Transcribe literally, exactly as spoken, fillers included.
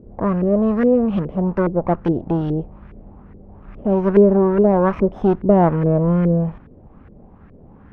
ตอนนี้นี่ก็ยังเห็นทำตัวปกติดีใครจะไปรู้เลยว่าเขาคิดแบบนั้น